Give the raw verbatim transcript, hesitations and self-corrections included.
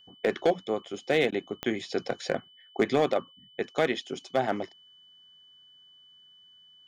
et kohtuotsus täielikult tühistatakse, kuid loodab, et karistust vähemalt